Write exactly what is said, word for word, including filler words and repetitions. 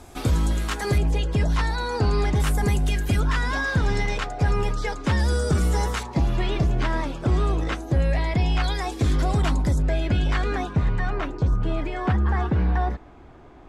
I might take you home with us, I might give you all of it. Come get your clothes up, the sweetest pie. Ooh, that's the ride of your life. Hold on, cause baby, I might, I might just give you a bite of